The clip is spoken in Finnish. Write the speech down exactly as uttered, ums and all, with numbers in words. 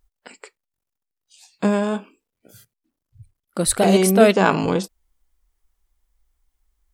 Öö, Koska ei toi... mitään muista.